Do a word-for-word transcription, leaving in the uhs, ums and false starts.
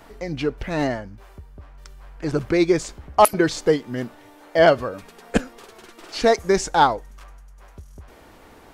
in Japan is the biggest understatement ever. Check this out.